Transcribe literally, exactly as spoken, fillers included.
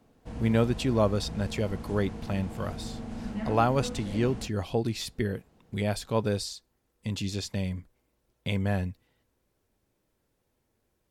We know that you love us and that you have a great plan for us. Allow us to yield to your Holy Spirit. We ask all this in Jesus' name. Amen.